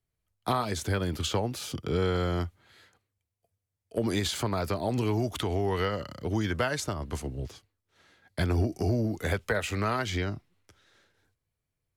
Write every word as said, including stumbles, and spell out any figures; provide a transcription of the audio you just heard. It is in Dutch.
A, is het heel interessant... Uh, om eens vanuit een andere hoek te horen hoe je erbij staat, bijvoorbeeld. En hoe, hoe het personage